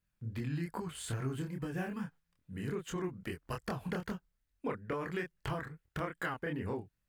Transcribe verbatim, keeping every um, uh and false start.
दिल्लीको सरोजनी बजारमा मेरो छोरो बेपत्ता हुँदा त म डरले थरथर कापेँ नि हौ।